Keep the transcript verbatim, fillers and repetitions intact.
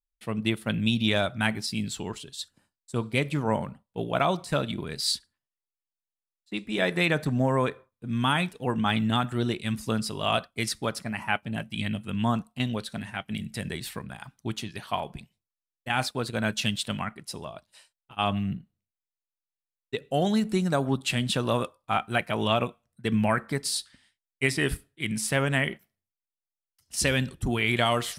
from different media magazine sources. So get your own. But what I'll tell you is C P I data tomorrow might or might not really influence a lot. It's what's going to happen at the end of the month and what's going to happen in ten days from now, which is the halving. That's what's going to change the markets a lot. Um, the only thing that will change a lot, uh, like a lot of the markets, is if in seven, eight, seven to eight hours